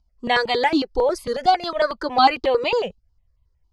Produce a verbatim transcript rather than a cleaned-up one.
நாங்கெல்லாம் இப்போ சிறுதானிய உணவுக்கு மாறிட்டோமே.